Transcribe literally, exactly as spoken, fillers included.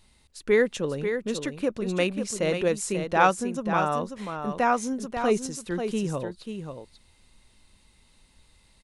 Spiritually, Spiritually, Mister Kipling Mister may be Kipling said may to have seen thousands of miles and thousands of places through keyholes.